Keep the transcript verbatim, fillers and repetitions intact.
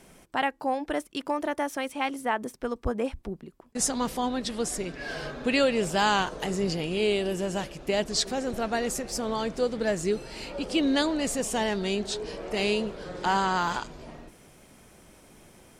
para compras e contratações realizadas pelo poder público. Isso é uma forma de você priorizar as engenheiras, as arquitetas que fazem um trabalho excepcional em todo o Brasil e que não necessariamente têm a